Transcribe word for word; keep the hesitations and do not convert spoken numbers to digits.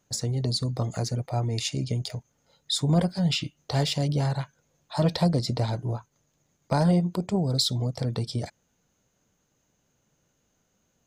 sanye da zoben azurfa mai shegen kyau. Sumar kanshi ta sha gyara har ta gaji da haduwa. Bayan fitowar su motar da ke